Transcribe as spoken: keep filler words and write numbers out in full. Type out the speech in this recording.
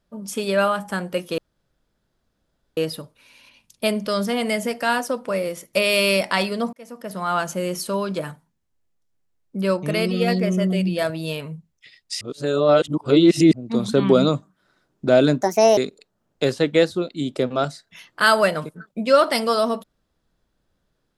Sí, lleva bastante que eso. Entonces, en ese caso, pues eh, hay unos quesos que son a base de soya. Yo creería que ese te Mm, iría bien. sí, o sea, oye, sí, entonces, Ujú. bueno, dale entonces eh, ese queso y qué más. Ah, bueno, yo tengo dos opciones.